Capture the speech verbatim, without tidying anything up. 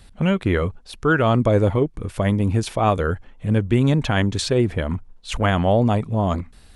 Pinocchio, spurred on by the hope of finding his father and of being in time to save him, swam all night long.